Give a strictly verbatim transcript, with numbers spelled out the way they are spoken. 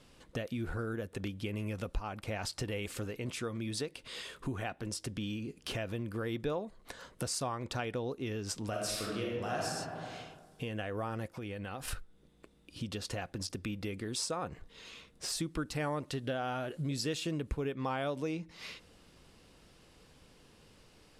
that you heard at the beginning of the podcast today for the intro music, who happens to be Kevin Graybill. The song title is Let's Forget Less, and ironically enough, he just happens to be Digger's son. Super talented uh, musician, to put it mildly.